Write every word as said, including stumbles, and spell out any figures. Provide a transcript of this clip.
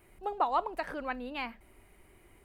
มึงบอกว่ามึงจะคืนวันนี้ไง